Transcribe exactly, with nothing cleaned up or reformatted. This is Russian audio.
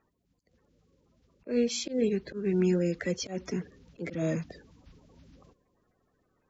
Поищи на ютубе милые котята играют.